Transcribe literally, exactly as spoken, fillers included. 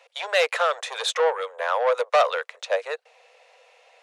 You may come to the storeroom now, or the butler can take it.